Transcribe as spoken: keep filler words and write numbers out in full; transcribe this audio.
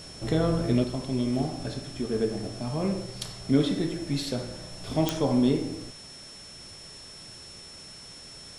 cœur et notre entendement à ce que tu révèles dans la parole, mais aussi que tu puisses transformer